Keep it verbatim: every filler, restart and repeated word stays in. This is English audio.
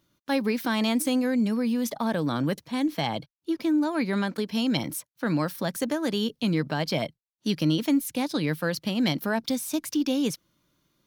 By refinancing your new or used auto loan with PenFed, you can lower your monthly payments for more flexibility in your budget. You can even schedule your first payment for up to sixty days.